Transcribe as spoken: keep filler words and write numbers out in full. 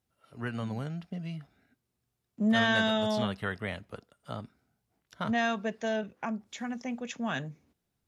Written on the Wind, maybe? No. I mean, that, that's not a Cary Grant, but... Um, huh. No, but the I'm trying to think which one.